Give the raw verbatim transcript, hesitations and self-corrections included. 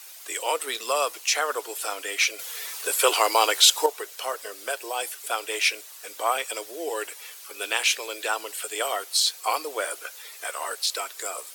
the Audrey Love Charitable Foundation, the Philharmonic's corporate partner MetLife Foundation, and buy an award from the National Endowment for the Arts on the web at arts dot gov.